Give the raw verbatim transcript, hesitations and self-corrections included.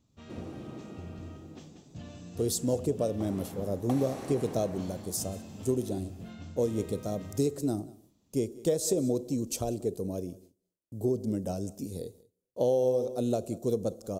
तो इस मौके पर मैं मशवरा दूंगा कि किताबुल्लाह के साथ जुड़ जाएं और ये किताब देखना कि कैसे मोती उछाल के तुम्हारी गोद में डालती है और अल्लाह की कुर्बत का